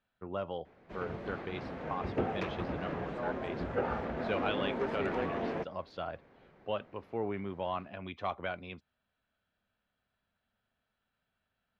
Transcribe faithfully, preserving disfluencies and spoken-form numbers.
level for third base and possibly finishes the number one third baseman. So I like Gunnar Henderson's upside. But before we move on and we talk about names